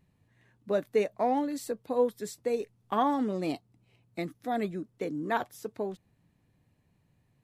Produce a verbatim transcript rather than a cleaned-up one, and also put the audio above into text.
But they're only supposed to stay arm length in front of you. They're not supposed to.